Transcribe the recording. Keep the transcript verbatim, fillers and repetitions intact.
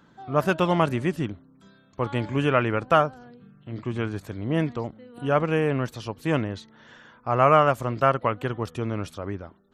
lo hace todo más difícil, porque incluye la libertad, incluye el discernimiento y abre nuestras opciones a la hora de afrontar cualquier cuestión de nuestra vida.